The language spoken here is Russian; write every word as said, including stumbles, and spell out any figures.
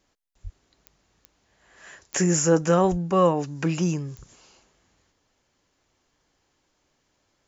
ты задолбал блин